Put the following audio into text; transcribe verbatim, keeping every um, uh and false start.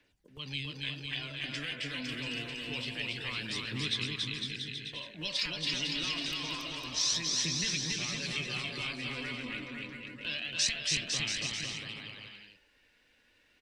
When we, when we uh, directed on the role, what if any crimes are committed, what's happened is in large part, and significant part that you've outlined in your revenue, uh, accepted by